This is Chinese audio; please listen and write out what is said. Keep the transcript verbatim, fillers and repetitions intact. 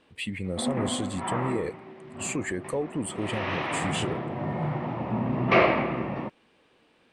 批评了上个世纪中叶数学高度抽象化的趋势。